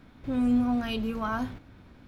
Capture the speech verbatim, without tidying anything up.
มึงเอาไงดีวะ